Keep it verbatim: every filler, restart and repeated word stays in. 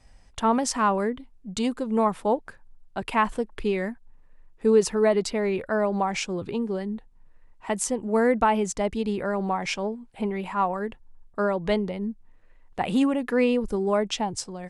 Thomas Howard, Duke of Norfolk, a Catholic peer, who is hereditary Earl Marshal of England, had sent word by his deputy Earl Marshal, Henry Howard, Earl Bindon, that he would agree with the Lord Chancellor